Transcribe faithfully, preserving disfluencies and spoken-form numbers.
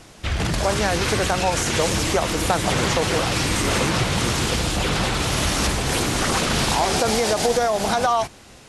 关键还是这个单矿始终不掉，这个弹反给收过来。好，正面的部队我们看到。